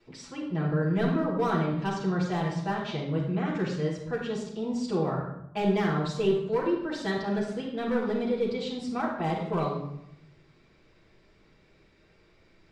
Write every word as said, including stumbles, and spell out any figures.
Sleep Number, number one in customer satisfaction with mattresses purchased in-store. And now save forty percent on the Sleep Number limited edition smart bed for a